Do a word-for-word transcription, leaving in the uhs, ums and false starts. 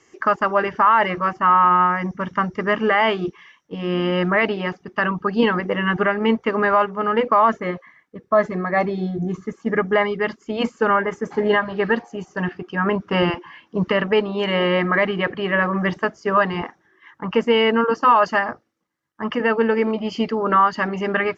cosa vuole fare, cosa è importante per lei e magari aspettare un pochino, vedere naturalmente come evolvono le cose e poi se magari gli stessi problemi persistono, le stesse dinamiche persistono, effettivamente intervenire, magari riaprire la conversazione, anche se non lo so, cioè, anche da quello che mi dici tu, no? Cioè, mi sembra che